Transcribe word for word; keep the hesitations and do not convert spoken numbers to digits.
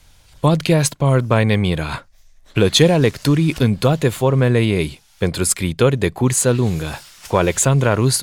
Podcast powered by Nemira. Plăcerea lecturii în toate formele ei, pentru scriitori de cursă lungă, cu Alexandra Rus